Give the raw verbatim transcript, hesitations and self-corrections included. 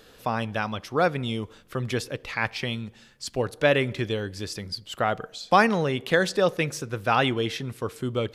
find that much revenue from just attaching sports betting to their existing subscribers. Finally, Kerrisdale thinks that the valuation for Fubo